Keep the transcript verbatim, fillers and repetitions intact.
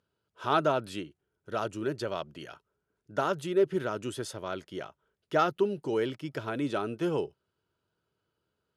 ہاں دادجی، راجو نے جواب دیا۔ دادجی نے پھر راجو سے سوال کیا، کیا تم کوئل کی کہانی جانتے ہو؟